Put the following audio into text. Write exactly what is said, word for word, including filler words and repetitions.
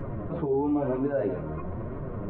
Subo más rápido de ahí.